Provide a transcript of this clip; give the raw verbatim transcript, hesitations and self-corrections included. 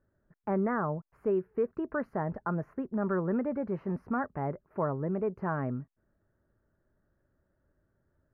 And now, save fifty percent on the Sleep Number limited edition smart bed for a limited time.